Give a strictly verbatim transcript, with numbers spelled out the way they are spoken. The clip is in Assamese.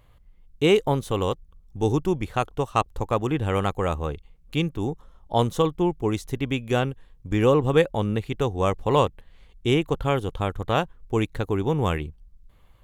এই অঞ্চলত বহুতো বিষাক্ত সাপ থকা বুলি ধাৰণা কৰা হয়, কিন্তু অঞ্চলটোৰ পৰিস্থিতিবিজ্ঞান বিৰলভাৱে অন্বেষিত হোৱাৰ ফলত এই কথাৰ যথাৰ্থতা পৰীক্ষা কৰিব নোৱাৰি।